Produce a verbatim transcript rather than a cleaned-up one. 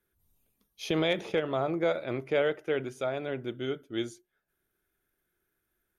She made her manga and character designer debut with